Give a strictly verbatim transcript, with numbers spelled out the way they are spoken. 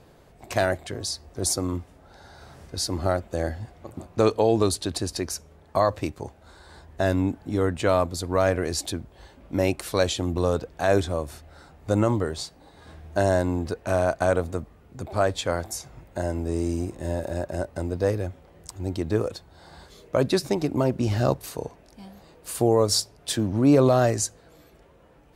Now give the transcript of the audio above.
characters. There's some, there's some heart there. All those statistics are people, and your job as a writer is to make flesh and blood out of the numbers and uh, out of the, the pie charts and the, uh, uh, and the data. I think you do it. But I just think it might be helpful yeah. for us to realize